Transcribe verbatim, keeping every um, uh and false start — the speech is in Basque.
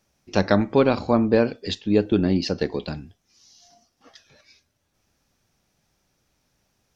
Eta kanpora joan behar estudiatu nahi izatekotan.